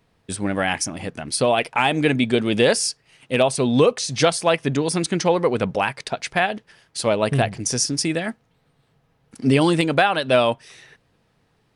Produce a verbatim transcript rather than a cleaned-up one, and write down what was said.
just whenever I accidentally hit them. So like I'm going to be good with this. It also looks just like the DualSense controller, but with a black touchpad. So I like mm. that consistency there. The only thing about it, though,